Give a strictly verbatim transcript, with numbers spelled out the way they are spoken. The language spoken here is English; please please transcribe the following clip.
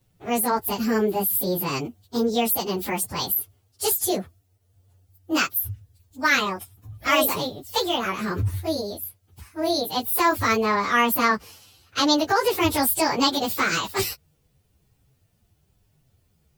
results at home this season, and you're sitting in first place. Just two. Nuts. Wild. R S L, figure it out at home, please. Please. It's so fun, though, at R S L. I mean, the goal differential is still at negative five.